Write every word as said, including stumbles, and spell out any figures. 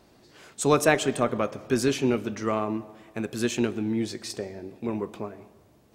So let's actually talk about the position of the drum and the position of the music stand when we're playing.